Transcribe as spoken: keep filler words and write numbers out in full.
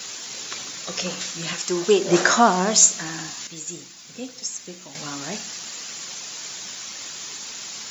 Okay, we have to wait. The cars are busy. Okay, just wait for a while, right?